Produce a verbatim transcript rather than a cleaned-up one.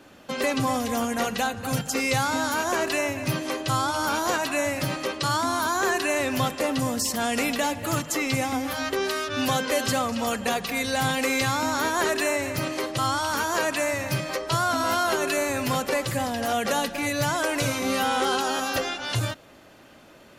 मरण डाकुची आरे आरे आरे मते मशाणी डाकुची आ मते जम डाकिलाणी आरे आरे आरे मते काळ डाकिलाणी आ।